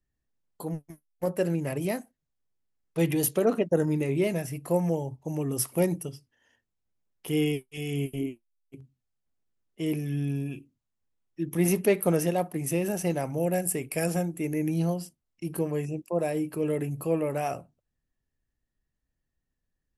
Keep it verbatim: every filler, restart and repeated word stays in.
¿Cómo, cómo terminaría? Pues yo espero que termine bien, así como, como los cuentos, que eh, el, el príncipe conoce a la princesa, se enamoran, se casan, tienen hijos y como dicen por ahí, colorín colorado.